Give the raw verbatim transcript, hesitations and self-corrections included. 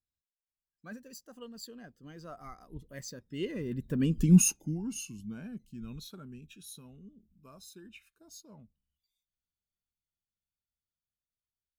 Mas então isso você está falando assim, Neto, mas a, a, o S A P, ele também tem uns cursos, né, que não necessariamente são da certificação.